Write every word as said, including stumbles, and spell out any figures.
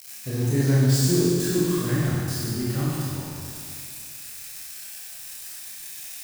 And that these are still too cramped to be comfortable.